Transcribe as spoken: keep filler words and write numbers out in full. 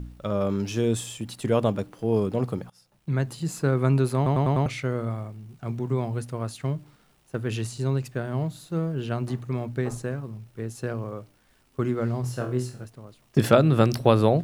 Euh, je suis titulaire d'un bac pro dans le commerce. Mathis, vingt-deux ans, je cherche un boulot en restauration. Ça fait j'ai six ans d'expérience. J'ai un diplôme en P S R, donc P S R euh, polyvalent, service, restauration. Stéphane, vingt-trois ans.